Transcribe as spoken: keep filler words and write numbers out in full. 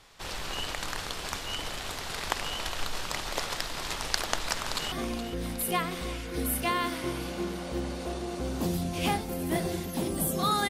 Sky, sky, heaven is falling